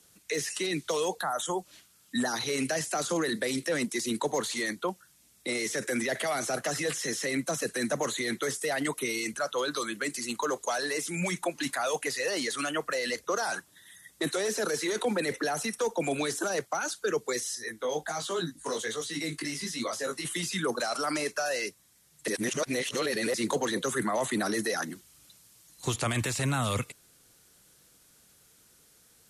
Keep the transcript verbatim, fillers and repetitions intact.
es que en todo caso la agenda está sobre el veinte, veinticinco por ciento. Eh, se tendría que avanzar casi el sesenta, setenta por ciento este año que entra, todo el dos mil veinticinco, lo cual es muy complicado que se dé y es un año preelectoral. Entonces se recibe con beneplácito como muestra de paz, pero pues en todo caso el proceso sigue en crisis y va a ser difícil lograr la meta de tener el cinco por ciento firmado a finales de año. Justamente, senador,